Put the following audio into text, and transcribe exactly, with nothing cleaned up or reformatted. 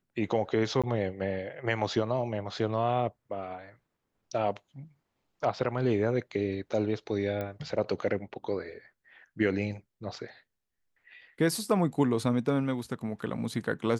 Y como que eso me, me, me emocionó, me emocionó a, a- a hacerme la idea de que tal vez podía empezar a tocar un poco de violín, no sé. Que eso está muy cool, o sea, a mí también me gusta como que la música clásica.